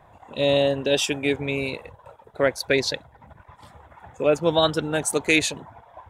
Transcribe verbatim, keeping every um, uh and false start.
and that should give me correct spacing. So let's move on to the next location.